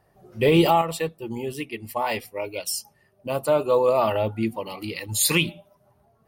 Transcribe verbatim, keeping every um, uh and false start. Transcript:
They are set to music in five ragas: Nata, Gaula, Arabi, Varali and Sri.